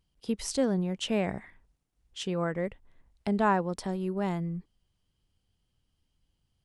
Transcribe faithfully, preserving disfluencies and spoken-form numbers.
"Keep still in your chair," she ordered, "and I will tell you when."